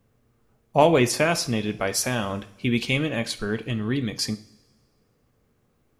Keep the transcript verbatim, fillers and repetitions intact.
Always fascinated by sound, he became an expert in remixing.